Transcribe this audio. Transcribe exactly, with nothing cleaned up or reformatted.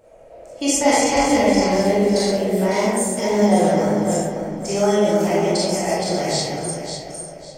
He spent ten years living between France and the Netherlands, dealing in financial speculation.